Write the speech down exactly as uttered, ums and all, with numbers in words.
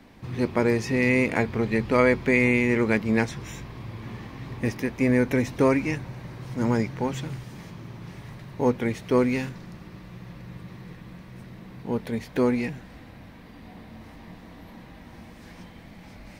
Se parece al proyecto A B P de los gallinazos. Este tiene otra historia, una mariposa, otra historia, otra historia.